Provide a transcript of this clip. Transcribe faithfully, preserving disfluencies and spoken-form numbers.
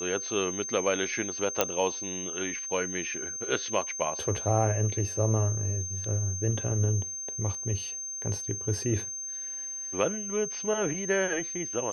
So jetzt äh, mittlerweile schönes Wetter draußen. Äh, ich freue mich. Es macht Spaß. Total, endlich Sommer. Ey, dieser Winter, ne, der macht mich ganz depressiv. Wann wird's mal wieder richtig Sommer?